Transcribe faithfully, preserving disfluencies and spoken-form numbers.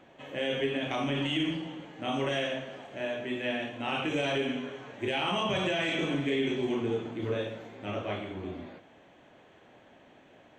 പിന്നെ കമ്മിറ്റിയും നമ്മുടെ പിന്നെ നാട്ടുകാരും ഗ്രാമപഞ്ചായത്ത് മുൻകൈ എടുത്തുകൊണ്ട് ഇവിടെ നടപ്പാക്കി കൊടുക്കുന്നു.